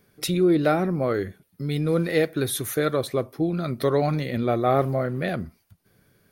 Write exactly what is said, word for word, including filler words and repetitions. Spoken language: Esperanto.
Tiuj larmoj, mi nun eble suferos la punon droni en la larmoj mem.